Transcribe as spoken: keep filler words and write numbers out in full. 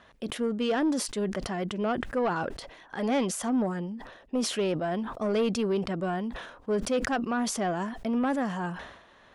it will be understood that I do not go out, and then someone, Miss Raeburn or Lady Winterbourne, will take up Marcella and mother her.